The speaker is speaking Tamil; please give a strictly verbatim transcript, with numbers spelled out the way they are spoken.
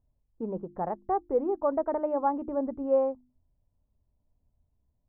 இன்னைக்கு கரெக்டா பெரிய கொண்டக்கடலைய வாங்கிட்டு வந்துட்டியே.